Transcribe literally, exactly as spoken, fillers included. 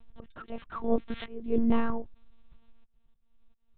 What could have caused the failure now?